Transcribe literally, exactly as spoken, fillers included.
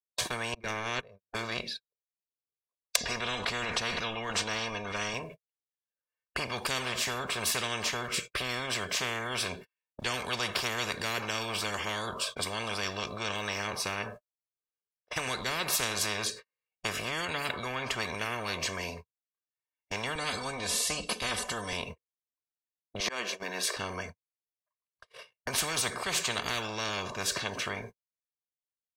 blasphemy God in movies. People don't care to take the Lord's name in vain. People come to church and sit on church pews or chairs and don't really care that God knows their hearts as long as they look good on the outside. And what God says is, if you're not going to acknowledge me and you're not going to seek after me, judgment is coming. And so as a Christian, I love this country.